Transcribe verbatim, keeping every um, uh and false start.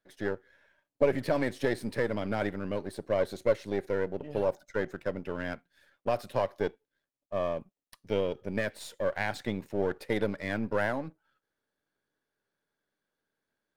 next year. But if you tell me it's Jason Tatum, I'm not even remotely surprised, especially if they're able to pull yeah. off the trade for Kevin Durant. Lots of talk that uh, the the Nets are asking for Tatum and Brown.